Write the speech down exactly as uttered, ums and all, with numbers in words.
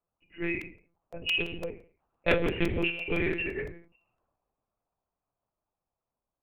dream, and just like everything was crazy.